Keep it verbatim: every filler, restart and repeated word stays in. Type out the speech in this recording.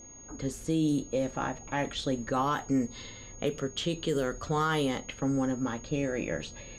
to see if I've actually gotten a particular client from one of my carriers.